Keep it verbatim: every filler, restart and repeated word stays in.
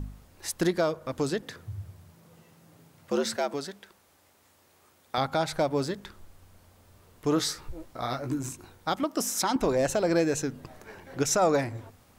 स्त्री का अपोजिट, पुरुष का अपोजिट, आकाश का अपोजिट, पुरुष। आप लोग तो शांत हो गए, ऐसा लग रहा है जैसे गुस्सा हो गए हैं।